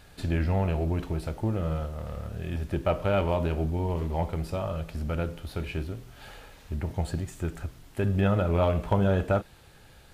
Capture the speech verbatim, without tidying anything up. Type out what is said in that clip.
Si les gens, les robots, ils trouvaient ça cool, euh, ils n'étaient pas prêts à avoir des robots grands comme ça, euh, qui se baladent tout seuls chez eux. Et donc on s'est dit que c'était peut-être bien d'avoir une première étape.